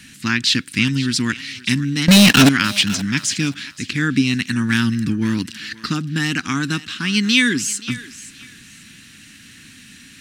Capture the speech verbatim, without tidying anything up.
Flagship Family Resort, and many other options in Mexico, the Caribbean, and around the world. Club Med are the pioneers of